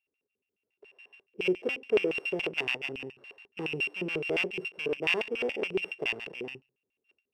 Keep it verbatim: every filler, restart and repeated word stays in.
Le truppe lo osservavano, ma nessuno osò disturbarlo o distrarlo.